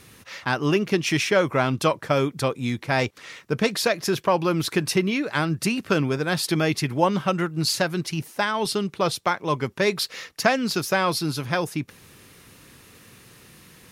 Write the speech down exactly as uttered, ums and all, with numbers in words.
at lincolnshire showground dot co dot uk. The pig sector's problems continue and deepen with an estimated one hundred seventy thousand plus backlog of pigs, tens of thousands of healthy